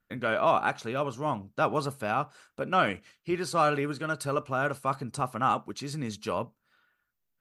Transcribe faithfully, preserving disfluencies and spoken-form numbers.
and go, oh, actually, I was wrong. That was a foul. But no, he decided he was going to tell a player to fucking toughen up, which isn't his job.